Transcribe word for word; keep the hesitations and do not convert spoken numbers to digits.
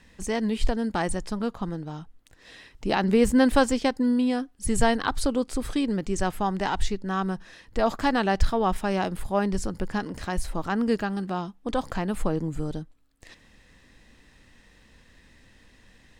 sehr nüchternen Beisetzung gekommen war. Die Anwesenden versicherten mir, sie seien absolut zufrieden mit dieser Form der Abschiednahme, der auch keinerlei Trauerfeier im Freundes- und Bekanntenkreis vorangegangen war und auch keine folgen würde.